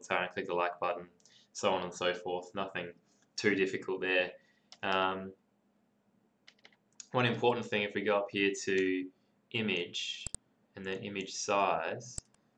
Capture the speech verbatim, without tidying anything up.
sorry, click the like button, so on and so forth. Nothing too difficult there. Um, one important thing, if we go up here to image and then image size,